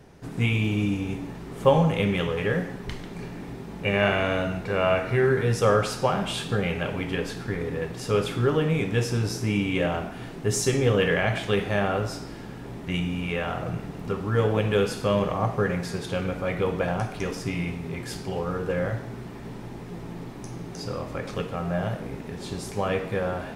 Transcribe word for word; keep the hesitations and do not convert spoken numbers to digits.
the phone emulator, and uh, here is our splash screen that we just created. So it's really neat. This is the uh, this simulator actually has the um, the real Windows Phone operating system. If I go back, you'll see Explorer there. So if I click on that, it's just like uh,